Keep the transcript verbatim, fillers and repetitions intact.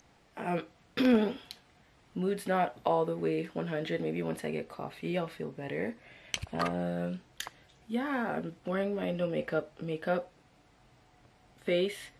Um, mood's not all the way one hundred. Maybe once I get coffee, I'll feel better. Um, yeah, I'm wearing my no makeup makeup face